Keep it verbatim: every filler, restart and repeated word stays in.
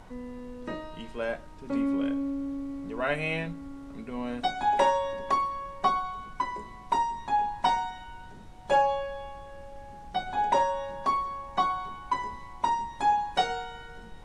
E flat to D flat. Your right hand, I'm doing